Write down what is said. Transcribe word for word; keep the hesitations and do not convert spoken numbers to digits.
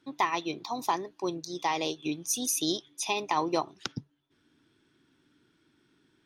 大圓通粉拌意大利軟芝士青豆蓉